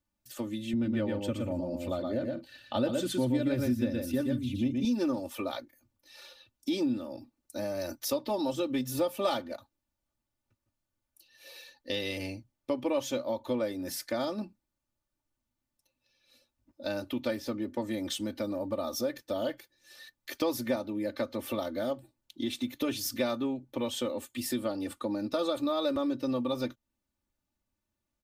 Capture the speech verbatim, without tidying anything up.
widzimy biało-czerwoną flagę, ale przy słowie rezydencja widzimy inną flagę. Inną. Co to może być za flaga? Poproszę o kolejny skan. Tutaj sobie powiększmy ten obrazek, tak? Kto zgadł, jaka to flaga? Jeśli ktoś zgadł, proszę o wpisywanie w komentarzach, no ale mamy ten obrazek